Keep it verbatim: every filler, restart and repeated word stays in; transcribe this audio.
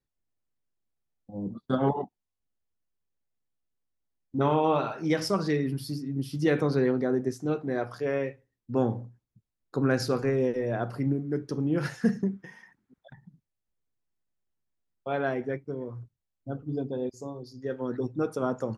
Non, non, hier soir, j'ai, je me suis, je me suis dit, attends, j'allais regarder Death Note, mais après, bon, comme la soirée a pris une autre tournure, voilà, exactement. Un plus intéressant, je me suis dit, ah bon, Death Note, ça va attendre.